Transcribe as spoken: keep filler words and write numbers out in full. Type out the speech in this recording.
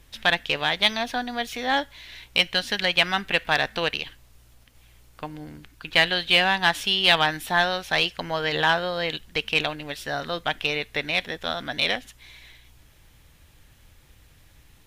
para que vayan a esa universidad, entonces le llaman preparatoria. Como ya los llevan así avanzados ahí como del lado de, de que la universidad los va a querer tener de todas maneras.